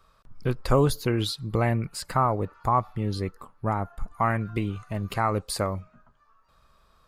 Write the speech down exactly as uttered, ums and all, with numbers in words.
The Toasters blend ska with pop music, rap, R and B, and calypso.